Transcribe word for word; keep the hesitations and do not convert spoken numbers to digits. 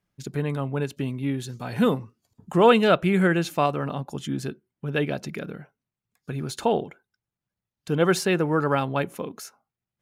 depending on when it's being used and by whom. Growing up, he heard his father and uncles use it when they got together, but he was told to never say the word around white folks.